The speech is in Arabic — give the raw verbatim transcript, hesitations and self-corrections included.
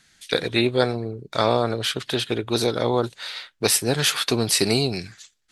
تقريبا. اه انا ما شفتش غير الجزء الاول، بس ده انا شفته من سنين.